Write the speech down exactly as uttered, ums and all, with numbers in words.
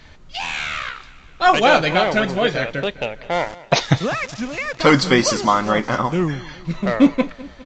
Oh wow, they got Toad's voice actor. Toad's face is mine right now.